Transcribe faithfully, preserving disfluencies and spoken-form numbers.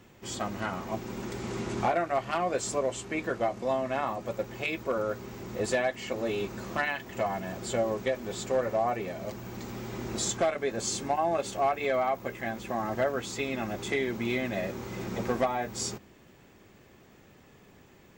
somehow. I don't know how this little speaker got blown out, but the paper is actually cracked on it, so we're getting distorted audio. This has got to be the smallest audio output transformer I've ever seen on a tube unit. It provides